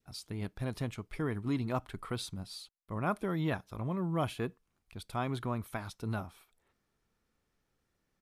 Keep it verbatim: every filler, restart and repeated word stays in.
That's the penitential period leading up to Christmas. But we're not there yet. I don't want to rush it because time is going fast enough.